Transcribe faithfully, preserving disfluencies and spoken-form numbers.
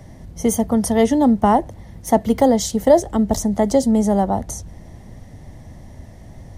Si s'aconsegueix un empat, s'aplica les xifres amb percentatges més elevats.